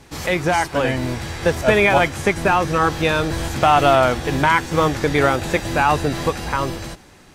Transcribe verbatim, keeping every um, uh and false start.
Exactly. Spinning That's spinning at, at like six thousand R P Ms. It's about uh, in maximum, it's going to be around six thousand foot-pounds